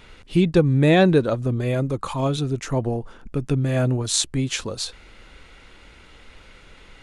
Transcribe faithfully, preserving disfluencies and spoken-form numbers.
He demanded of the man the cause of the trouble, but the man was speechless.